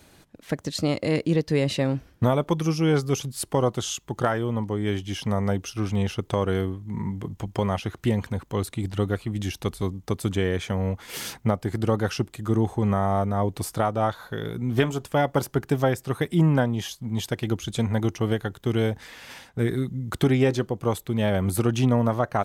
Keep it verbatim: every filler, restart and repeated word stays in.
faktycznie irytuje się. No ale podróżujesz dosyć sporo też po kraju, no bo jeździsz na najprzeróżniejsze tory po, po naszych pięknych polskich drogach i widzisz to co, to, co dzieje się na tych drogach szybkiego ruchu, na, na autostradach. Wiem, że twoja perspektywa jest trochę inna niż, niż takiego przeciętnego człowieka, który, który jedzie po prostu, nie wiem, z rodziną na wakacje.